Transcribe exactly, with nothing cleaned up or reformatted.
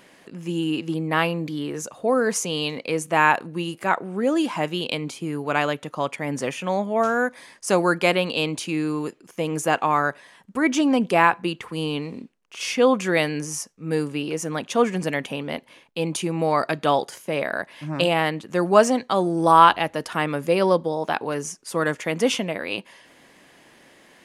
the the nineties horror scene is that we got really heavy into what I like to call transitional horror. So we're getting into things that are bridging the gap between children's movies and like children's entertainment into more adult fare. Mm-hmm. And there wasn't a lot at the time available that was sort of transitionary.